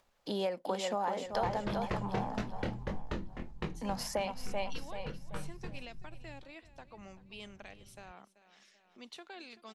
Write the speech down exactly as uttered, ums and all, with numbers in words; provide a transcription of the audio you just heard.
Y el cuello, y el cuello alto, alto también es como... No sé, no sé. Igual siento que la parte de arriba está como bien realizada. Me choca el